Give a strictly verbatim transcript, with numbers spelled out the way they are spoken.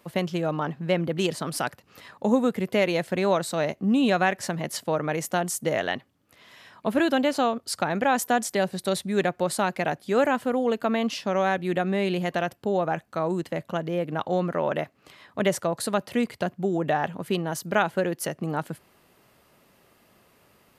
offentliggör man vem det blir som sagt. Och huvudkriteriet för i år så är nya verksamhetsformer i stadsdelen. Och förutom det så ska en bra stadsdel förstås bjuda på saker att göra för olika människor och erbjuda möjligheter att påverka och utveckla det egna området. Och det ska också vara tryggt att bo där och finnas bra förutsättningar för